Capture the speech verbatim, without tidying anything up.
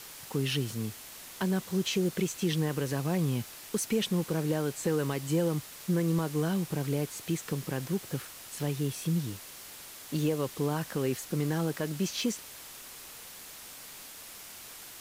такой жизни. Она получила престижное образование, успешно управляла целым отделом, но не могла управлять списком продуктов своей семьи. Ева плакала и вспоминала, как бесчисленно